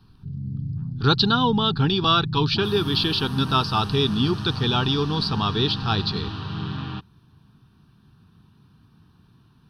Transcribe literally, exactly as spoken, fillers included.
રચનાઓમાં ઘણીવાર કૌશલ્ય વિશેષજ્ઞતા સાથે નિયુક્ત ખેલાડીઓનો સમાવેશ થાય છે.